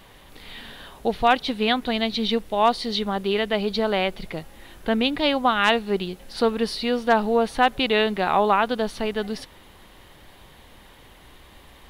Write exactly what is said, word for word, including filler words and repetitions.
O forte vento ainda atingiu postes de madeira da rede elétrica. Também caiu uma árvore sobre os fios da rua Sapiranga, ao lado da saída do